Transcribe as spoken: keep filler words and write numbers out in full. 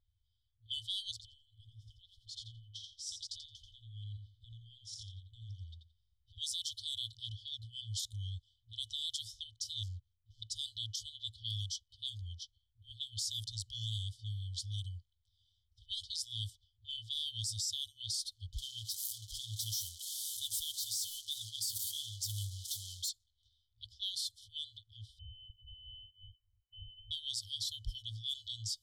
School, and at the age of thirteen, attended Trinity College, Cambridge, where he received his B A a few years later. Throughout his life, Marvell was a satirist, a poet, and a politician. In fact, he served in the House of Commons a number of times. A close friend of he was also part of London's